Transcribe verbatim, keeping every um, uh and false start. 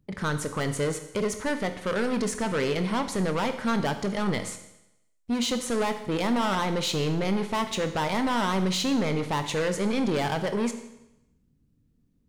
consequences, it is perfect for early discovery and helps in the right conduct of illness. You should select the M R I machine manufactured by M R I machine manufacturers in India of at least